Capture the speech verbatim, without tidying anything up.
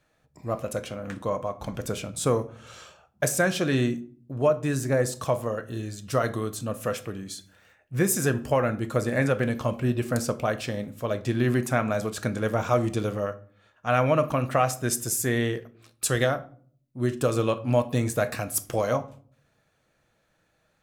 wrap that section and we'll go about competition. So essentially what these guys cover is dry goods, not fresh produce. This is important because it ends up being a completely different supply chain for like delivery timelines, what you can deliver, how you deliver. And I want to contrast this to say Trigger, which does a lot more things that can spoil.